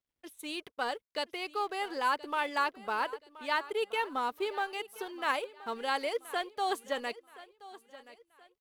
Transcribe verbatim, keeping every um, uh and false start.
Seat पर कतेको बेर लात मारलाक बाद यात्रीकेँ माफी मँगैत सुननाइ हमरा लेल सन्तोषजनक।